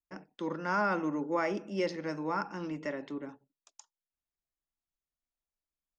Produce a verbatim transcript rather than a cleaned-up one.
tornà a l'Uruguai i es graduà en literatura.